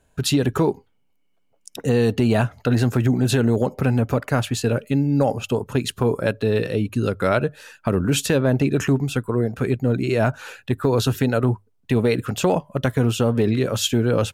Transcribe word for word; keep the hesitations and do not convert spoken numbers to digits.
på tier punktum d k. Det er jer, der ligesom får hjulene til at løbe rundt på den her podcast. Vi sætter enormt stor pris på, at, at I gider at gøre det. Har du lyst til at være en del af klubben, så går du ind på ti nul e r punktum d k, og så finder du det ovale kontor, og der kan du så vælge at støtte os